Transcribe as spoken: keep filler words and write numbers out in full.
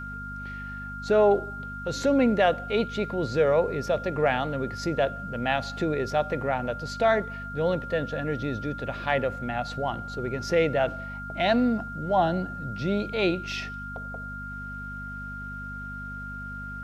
So assuming that h equals zero is at the ground, and we can see that the mass two is at the ground at the start, the only potential energy is due to the height of mass one. So we can say that m one g h